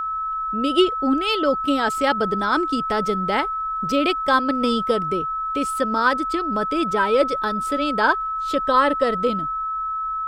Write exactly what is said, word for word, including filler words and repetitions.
मिगी उ'नें लोकें आसेआ बदनाम कीता जंदा ऐ जेह्ड़े कम्म नेईं करदे ते समाज च मते जायज अनसरें दा शकार करदे न।